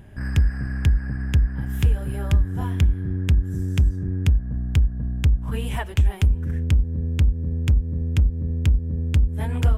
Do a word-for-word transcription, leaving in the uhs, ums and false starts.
We have a drink, then go.